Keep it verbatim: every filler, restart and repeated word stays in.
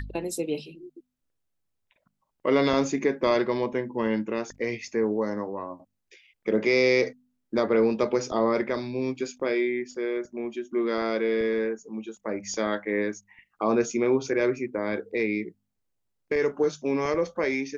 planes de viaje. Hola Nancy, ¿qué tal? ¿Cómo te encuentras? Este, bueno, wow. Creo que la pregunta pues abarca muchos países, muchos lugares, muchos paisajes, a donde sí me gustaría visitar e ir. Pero pues uno de los países